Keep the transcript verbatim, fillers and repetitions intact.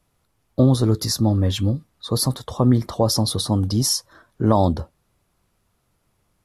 onze lotissement Meigemont, soixante-trois mille trois cent soixante-dix Landes